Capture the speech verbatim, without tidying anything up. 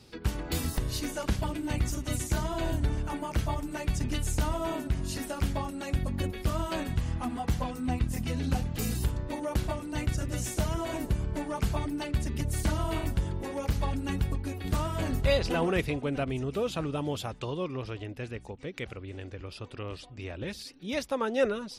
She's up all night to the sun. I'm up all night to get some. She's up all night for good fun. I'm up all night to get lucky. We're up all night to the sun. We're up all night to get some. We're up all night for good fun. Es la una y cincuenta minutos. Saludamos a todos los oyentes de COPE que provienen de los otros diales. Y esta mañana